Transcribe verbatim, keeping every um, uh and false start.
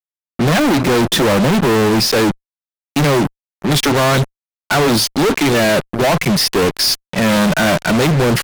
Now we go to our neighbor and we say, you know, Mister Ron, I was looking at walking sticks, and I, I made one